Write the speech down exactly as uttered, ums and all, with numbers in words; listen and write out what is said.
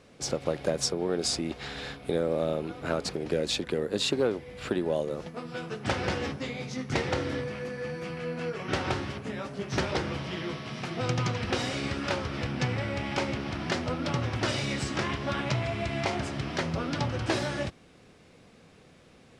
stuff like that. So we're going to see, you know, um, how it's going to go. It should go. It should go pretty well, though.